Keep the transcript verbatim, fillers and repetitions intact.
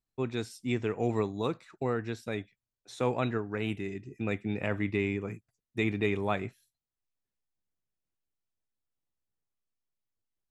people just either overlook or just like so underrated in like in everyday like day-to-day life.